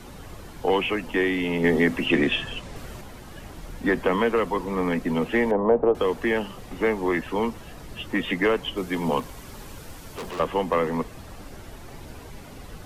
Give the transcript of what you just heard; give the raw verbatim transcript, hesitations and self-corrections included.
όσο και οι επιχειρήσεις. Γιατί τα μέτρα που έχουν ανακοινωθεί είναι μέτρα τα οποία δεν βοηθούν στη συγκράτηση των τιμών. Το πλαφόν παραδείγματος